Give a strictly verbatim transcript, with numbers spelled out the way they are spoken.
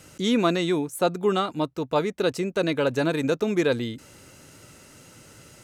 ಈ ಮನೆಯು ಸದ್ಗುಣ ಮತ್ತು ಪವಿತ್ರ ಚಿಂತನೆಗಳ ಜನರಿಂದ ತುಂಬಿರಲಿ.